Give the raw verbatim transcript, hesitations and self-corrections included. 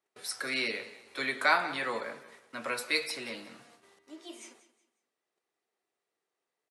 В сквере Туликам Героя на проспекте Ленина.